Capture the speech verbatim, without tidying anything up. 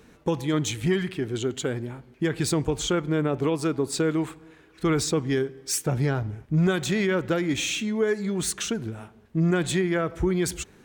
podjąć wielkie wyrzeczenia, jakie są potrzebne na drodze do celów, które sobie stawiamy. Nadzieja daje siłę i uskrzydla. Nadzieja płynie z